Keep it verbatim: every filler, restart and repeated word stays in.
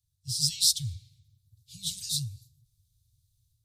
This is Easter. He's risen.